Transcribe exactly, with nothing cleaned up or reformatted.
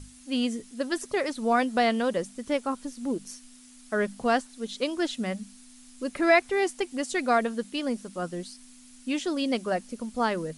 These, the visitor is warned by a notice to take off his boots, a request which Englishmen, with characteristic disregard of the feelings of others, usually neglect to comply with.